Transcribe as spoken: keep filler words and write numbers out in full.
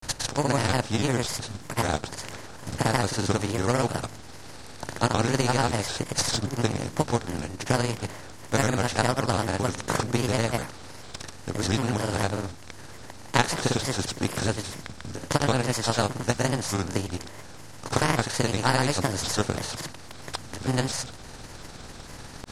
one and a half years, perhaps, passes of Europa. Under the ice, it's really important and really very much outlined what could be there. The reason we'll have access is because the planet itself bends through the cracks in the ice on the surface. And